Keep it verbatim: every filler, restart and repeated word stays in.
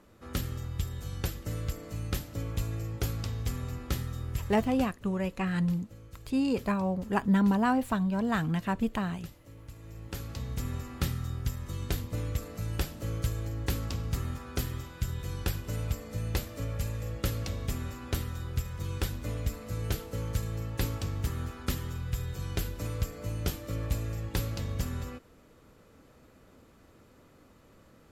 แล้วถ้าอยากดูรายการที่เรานำมาเล่าให้ฟังย้อนหลังนะคะพี่ต่าย